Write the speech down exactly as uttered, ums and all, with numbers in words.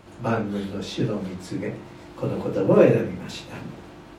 万軍の主の御告げ、この言葉を選びました。